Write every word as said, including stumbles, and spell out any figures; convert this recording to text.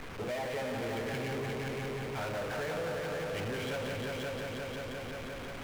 The back end is on the trailer, and you're